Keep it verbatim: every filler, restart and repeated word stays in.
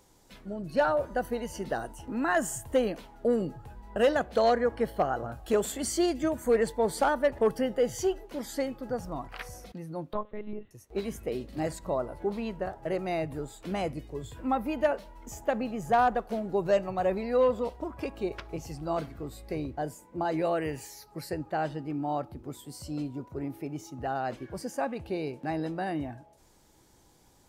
Mundial da Felicidade. Mas tem um relatório que fala que o suicídio foi responsável por trinta e cinco por cento das mortes. Eles não estão felizes. Eles têm na escola comida, remédios, médicos, uma vida estabilizada com um governo maravilhoso. Por que que esses nórdicos têm as maiores porcentagens de morte por suicídio, por infelicidade? Você sabe que na Alemanha